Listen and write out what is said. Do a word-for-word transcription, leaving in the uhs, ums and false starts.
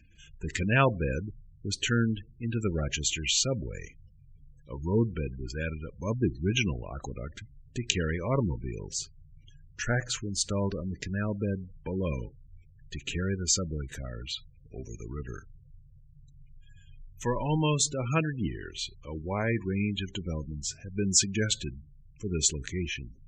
The canal bed was turned into the Rochester subway. A roadbed was added above the original aqueduct to carry automobiles. Tracks were installed on the canal bed below to carry the subway cars over the river. For almost a hundred years, a wide range of developments have been suggested for this location.